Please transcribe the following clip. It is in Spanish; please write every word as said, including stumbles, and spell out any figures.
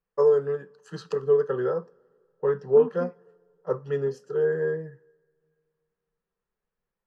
En un, fui supervisor de calidad, Quality Volca, okay. Administré